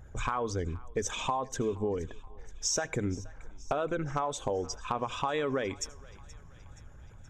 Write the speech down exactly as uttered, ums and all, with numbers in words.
housing is hard to avoid. Second, urban households have a higher rate